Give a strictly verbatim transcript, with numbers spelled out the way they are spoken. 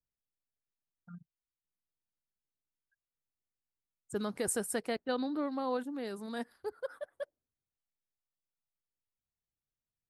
Você não quer, você você quer que eu não durma hoje mesmo, né?